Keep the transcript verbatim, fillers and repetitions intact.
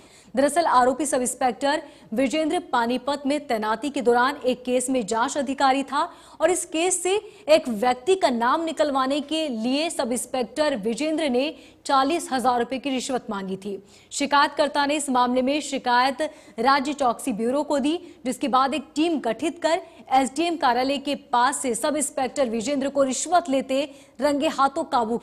दरअसल आरोपी sub inspector Vijendra Panipat में तैनाती के दौरान एक केस में जांच अधिकारी था और इस केस से एक व्यक्ति का नाम निकलवाने के लिए सब इंस्पेक्टर विजेंद्र ने चालीस हजार रुपए की रिश्वत मांगी थी। शिकायतकर्ता ने इस मामले में शिकायत राज्य चौकसी ब्यूरो को दी, जिसके बाद एक टीम गठित कर एसडीएम कार्यालय के पास से सब इंस्पेक्टर विजेंद्र को रिश्वत लेते रंगे हाथों काबू